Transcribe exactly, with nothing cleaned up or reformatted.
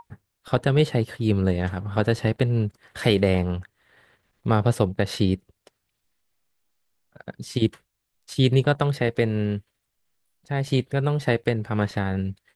เขาจะไม่ใช้ครีมเลยนะครับเขาจะใช้เป็นไข่แดงมาผสมกับชีสชีสชีสนี่ก็ต้องใช้เป็นใช่ชีสก็ต้องใช้เป็นพาร์มาจาน